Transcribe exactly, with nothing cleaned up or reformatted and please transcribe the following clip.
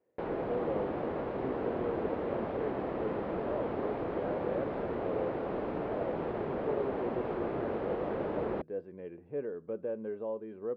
Designated hitter, but then there's all these rip